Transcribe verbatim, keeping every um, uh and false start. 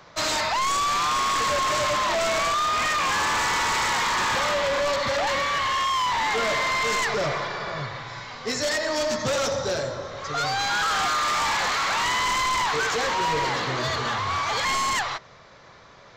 Is it anyone's birthday today? It's everyone's birthday.